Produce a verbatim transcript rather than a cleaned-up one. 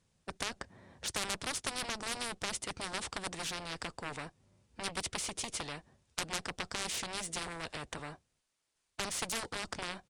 Так, что она просто не могла не упасть от неловкого движения какого, нибудь посетителя, однако пока еще не сделала этого. Он сидел у окна,